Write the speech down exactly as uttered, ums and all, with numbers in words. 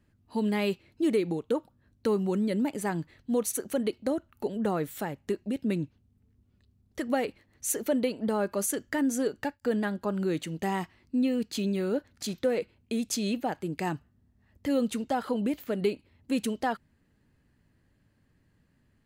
Hôm nay, như để bổ túc, tôi muốn nhấn mạnh rằng một sự phân định tốt cũng đòi phải tự biết mình. Thực vậy, sự phân định đòi có sự can dự các cơ năng con người chúng ta như trí nhớ, trí tuệ, ý chí và tình cảm. Thường chúng ta không biết phân định vì chúng ta